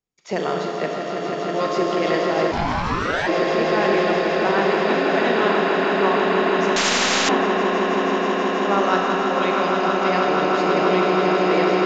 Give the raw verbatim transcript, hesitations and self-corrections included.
Siellä on sitten ruotsin kielen tai hyvääniillä vähän enemmän tavallaan, että oli kontakteja, oli kontakteja.